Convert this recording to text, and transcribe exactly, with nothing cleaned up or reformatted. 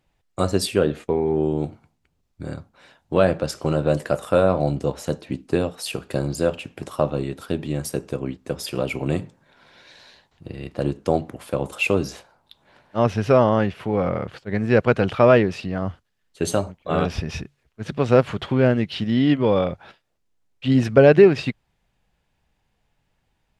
Ah, c'est sûr, il faut. Merde. Ouais, parce qu'on a vingt-quatre heures, on dort sept huit heures. Sur quinze heures, tu peux travailler très bien sept heures, huit heures sur la journée. Et t'as le temps pour faire autre chose. Non, c'est ça, hein, il faut, euh, faut s'organiser. Après, tu as le travail aussi, hein. C'est ça? Donc, Ouais. euh, c'est c'est- c'est pour ça, il faut trouver un équilibre. euh, Puis se balader aussi.